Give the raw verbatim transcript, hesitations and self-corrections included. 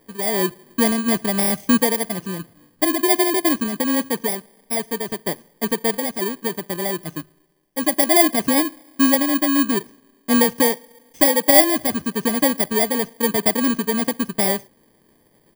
El sector de la salud, el sector de la educación. El sector de la educación es gravemente muy duro, en los que, sobre todo en nuestras instituciones educativas de los treinta y cuatro municipios más participados,